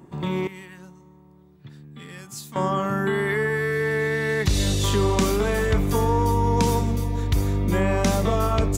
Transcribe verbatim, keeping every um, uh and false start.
It's foreign, surely full, never